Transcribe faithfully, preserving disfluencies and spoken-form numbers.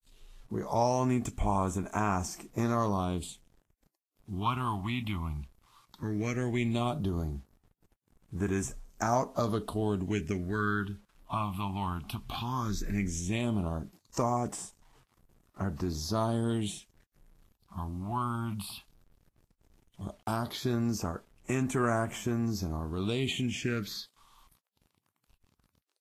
We all need to pause and ask in our lives, what are we doing or what are we not doing that is out of accord with the word of the Lord? To pause and examine our thoughts, our desires, our words, our actions, our interactions, and our relationships.